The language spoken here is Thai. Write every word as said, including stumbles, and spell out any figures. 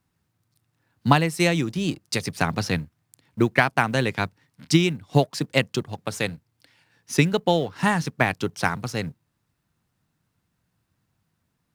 มาเลเซียอยู่ที่ เจ็ดสิบสามเปอร์เซ็นต์ ดูกราฟตามได้เลยครับจีน หกสิบเอ็ดจุดหกเปอร์เซ็นต์ สิงคโปร์ ห้าสิบแปดจุดสามเปอร์เซ็นต์